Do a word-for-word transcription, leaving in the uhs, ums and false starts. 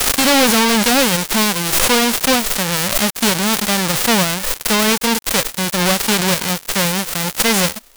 Peter was only very enthused, for unfortunately, as he had not done before, stories and descriptions of what he had witnessed during the French visit